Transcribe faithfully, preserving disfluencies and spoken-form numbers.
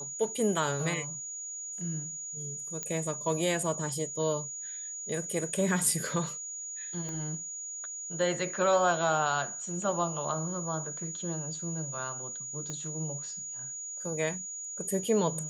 뽑힌 다음에, 어, 음, 음, 그렇게 해서 거기에서 다시 또 이렇게 이렇게 해가지고, 음. 근데 이제 그러다가 진서방과 완서방한테 들키면 죽는 거야. 모두 모두 죽은 목숨이야. 그게, 그 들키면 음. 어떡해.